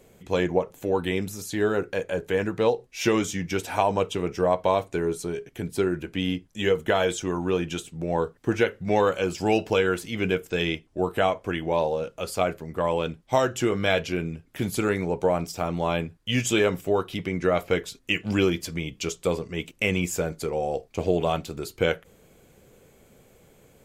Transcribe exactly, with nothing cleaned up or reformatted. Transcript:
He played, what, four games this year at, at, at Vanderbilt. Shows you just how much of a drop-off there is a, considered to be. You have guys who are really just more, project more as role players, even if they work out pretty well, aside from Garland. Hard to imagine, considering LeBron's timeline. Usually I'm for keeping draft picks. It really, to me, just doesn't make any sense at all to hold on to this pick.